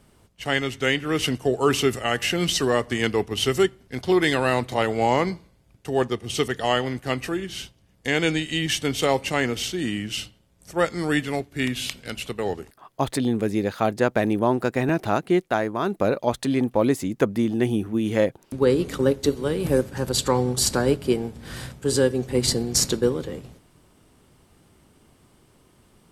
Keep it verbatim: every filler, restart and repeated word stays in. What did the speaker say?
China's dangerous and coercive actions throughout the Indo-Pacific, including around Taiwan, toward the Pacific Island countries, and in the East and South China Seas, threaten regional peace and stability. Australian वजीर खारजा पेनी Wong का कहना था कि Taiwan पर Australian policy तब्दील नहीं हुई है. We collectively have, have a strong stake in preserving peace and stability.